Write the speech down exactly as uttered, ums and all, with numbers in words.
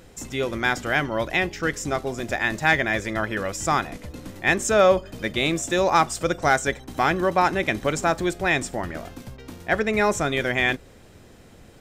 steal the Master Emerald, and tricks Knuckles into antagonizing our hero Sonic. And so, the game still opts for the classic, find Robotnik and put a stop to his plans formula. Everything else, on the other hand,